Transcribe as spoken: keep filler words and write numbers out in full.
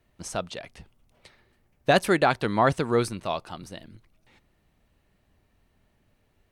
the subject. That's where Doctor Martha Rosenthal comes in.